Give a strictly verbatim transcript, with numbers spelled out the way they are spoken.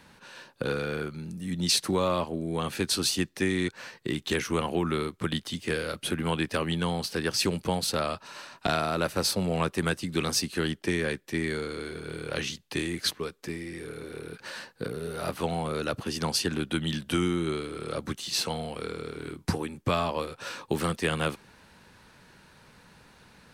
euh, une histoire ou un fait de société et qui a joué un rôle politique absolument déterminant. C'est-à-dire si on pense à, à la façon dont la thématique de l'insécurité a été euh, agitée, exploitée euh, euh, avant euh, la présidentielle de deux mille deux, euh, aboutissant euh, pour une part euh, au vingt et un avril.